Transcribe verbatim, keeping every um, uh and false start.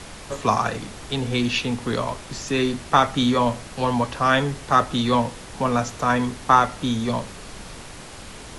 Fly in Haitian Creole. You say papillon one more time, papillon one last time, papillon.